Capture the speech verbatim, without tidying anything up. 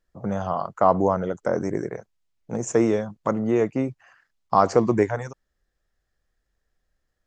अपने हाँ काबू आने लगता है धीरे धीरे। नहीं सही है, पर ये है कि आजकल तो देखा नहीं है तो